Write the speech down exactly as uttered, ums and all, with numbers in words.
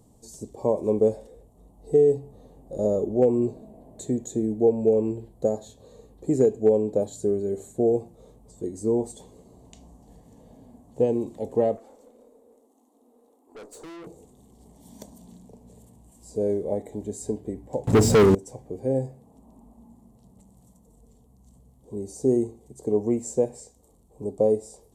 This is the part number here, uh, one two two one one P Z one zero zero four. It's the exhaust. Then I grab my tool, so I can just simply pop this over the top of here, and you see it's got a recess in the base.